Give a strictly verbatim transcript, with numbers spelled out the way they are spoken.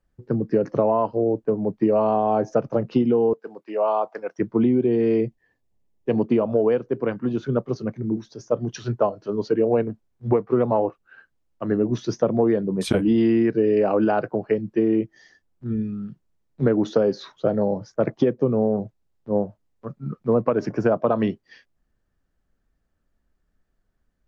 te motiva el trabajo, te motiva a estar tranquilo, te motiva a tener tiempo libre, te motiva a moverte. Por ejemplo, yo soy una persona que no me gusta estar mucho sentado, entonces no sería bueno, un buen programador. A mí me gusta estar moviéndome, sí. salir, eh, hablar con gente, mmm, me gusta eso. O sea, no, estar quieto no, no, no, no me parece que sea para mí.